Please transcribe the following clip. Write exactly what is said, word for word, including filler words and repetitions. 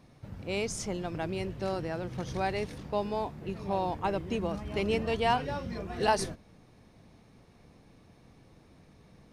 Es el nombramiento de Adolfo Suárez como hijo adoptivo, teniendo ya las